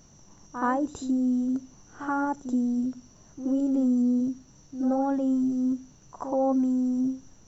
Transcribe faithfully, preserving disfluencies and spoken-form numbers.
It, Hattie, Willie, Nolly, Comi,